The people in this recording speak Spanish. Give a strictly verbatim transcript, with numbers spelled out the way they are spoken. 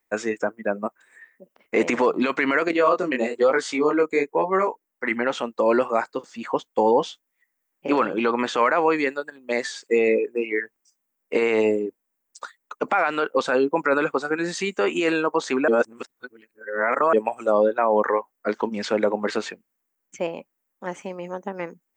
así estás mirando. Eh, Sí. tipo, lo primero que yo hago también es, yo recibo lo que cobro, primero son todos los gastos fijos, todos, y bueno, y Sí. lo que me sobra voy viendo en el mes eh, de ir eh, pagando, o sea, ir comprando las cosas que necesito y en lo posible, hemos hablado del ahorro al comienzo de la conversación. Sí, así mismo también.